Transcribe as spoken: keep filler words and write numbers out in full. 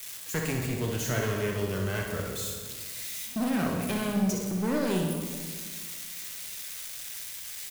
tricking people to try to enable their macros. No, and really,